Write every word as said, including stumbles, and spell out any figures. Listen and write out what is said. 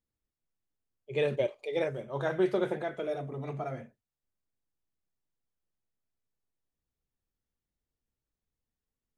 ¿Qué quieres ver? ¿Qué quieres ver? ¿O qué has visto que está en cartelera, por lo menos para ver?